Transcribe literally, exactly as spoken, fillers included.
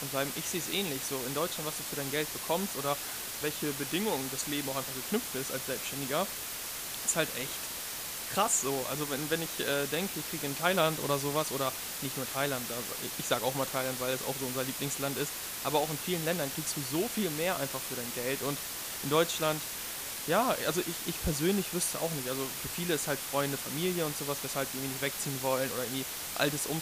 und bleiben. Ich sehe es ähnlich so. In Deutschland, was du für dein Geld bekommst oder welche Bedingungen das Leben auch einfach geknüpft ist als Selbstständiger, ist halt echt krass so. Also wenn, wenn ich äh, denke, ich kriege in Thailand oder sowas, oder nicht nur Thailand, also ich sage auch mal Thailand, weil es auch so unser Lieblingsland ist, aber auch in vielen Ländern kriegst du so viel mehr einfach für dein Geld. Und in Deutschland, ja, also ich, ich persönlich wüsste auch nicht, also für viele ist halt Freunde, Familie und sowas, weshalb die irgendwie nicht wegziehen wollen oder irgendwie altes Umfeld